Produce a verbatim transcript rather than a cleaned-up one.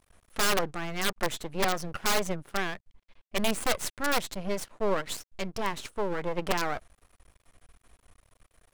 followed by an outburst of yells and cries in front, and he set spurs to his horse and dashed forward at a gallop.